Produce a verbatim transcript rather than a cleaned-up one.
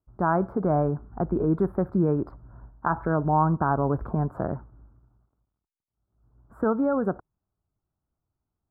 died today at the age of fifty-eight after a long battle with cancer. Sylvia was a